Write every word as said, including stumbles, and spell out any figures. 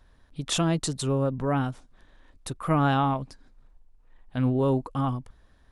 He tried to draw a breath, to cry out, and woke up.